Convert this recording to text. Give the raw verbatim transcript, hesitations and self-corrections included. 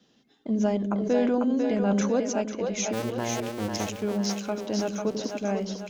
In seinen Abbildungen der Natur zeigt er die Schönheit und Zerstörungskraft der Natur zugleich.